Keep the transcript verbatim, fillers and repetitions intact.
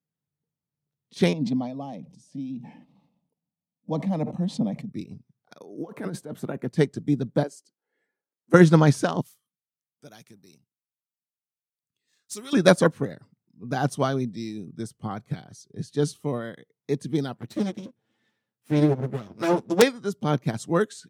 change in my life, to see what kind of person I could be, what kind of steps that I could take to be the best version of myself that I could be. So really, that's our prayer. That's why we do this podcast. It's just for it to be an opportunity for you to grow. Now, the way that this podcast works